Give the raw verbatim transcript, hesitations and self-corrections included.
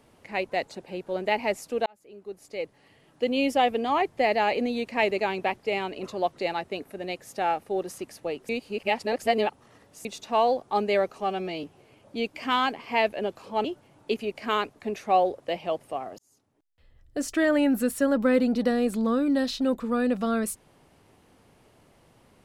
that to people, and that has stood us in good stead. The news overnight that uh, in the U K they're going back down into lockdown, I think, for the next uh, four to six weeks. Huge toll on their economy. You can't have an economy if you can't control the health virus. Australians are celebrating today's low national coronavirus